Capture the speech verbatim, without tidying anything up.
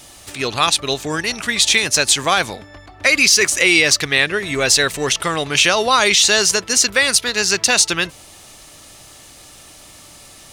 Field Hospital for an increased chance at survival. eighty-sixth A E S Commander, U S Air Force Colonel Michelle Weish, says that this advancement is a testament